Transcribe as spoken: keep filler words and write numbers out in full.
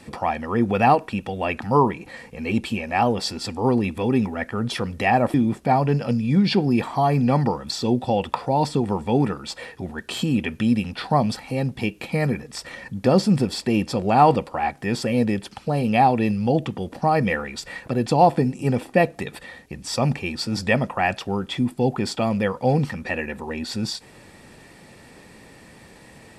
primary without people like Murray. An A P analysis of early voting records from data found an unusually high number of so-called crossover voters who were key to beating Trump's hand-picked candidates. Dozens of states allow the practice, and it's playing out in multiple primaries, but it's often ineffective. In some cases, Democrats were too focused on their own competitive races